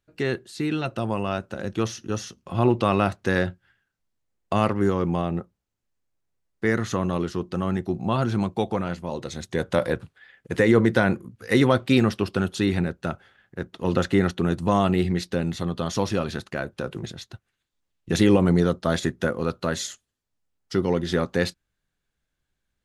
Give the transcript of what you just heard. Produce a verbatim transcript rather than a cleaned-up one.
sillä tavalla, että, että jos, jos halutaan lähteä arvioimaan persoonallisuutta noin niin kuin mahdollisimman kokonaisvaltaisesti, että, että, että ei ole mitään, ei ole vaikka kiinnostusta nyt siihen, että, että oltaisiin kiinnostuneet vaan ihmisten, sanotaan, sosiaalisesta käyttäytymisestä. Ja silloin me mitattaisiin sitten, otettaisiin psykologisia testejä.